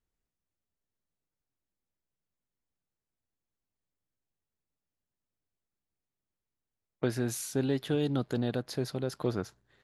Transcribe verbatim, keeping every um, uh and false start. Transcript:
Pues es el hecho de no tener acceso a las cosas.